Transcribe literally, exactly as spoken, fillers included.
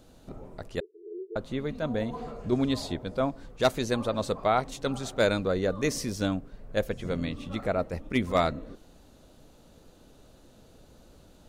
aqui ativa e também do município. Então, já fizemos a nossa parte, estamos esperando aí a decisão, efetivamente, de caráter privado